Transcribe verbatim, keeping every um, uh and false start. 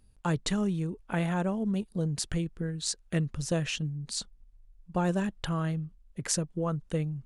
I tell you, I had all Maitland's papers and possessions. By that time, except one thing,